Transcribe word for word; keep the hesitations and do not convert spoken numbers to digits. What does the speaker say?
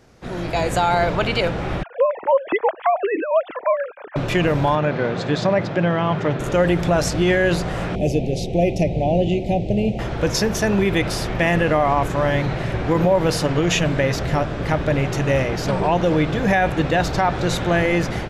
You guys are, what do you do? Computer monitors. ViewSonic's been around for thirty plus years as a display technology company, but since then we've expanded our offering. We're more of a solution-based co company today. So although we do have the desktop displays